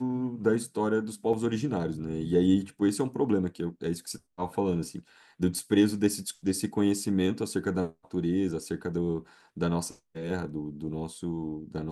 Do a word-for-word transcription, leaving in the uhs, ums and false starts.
da história dos povos originários, né? E aí, tipo, esse é um problema, que eu- é isso que você estava falando, assim, do desprezo desse, dis- desse conhecimento acerca da natureza, acerca do, da nossa terra, do, do nosso, da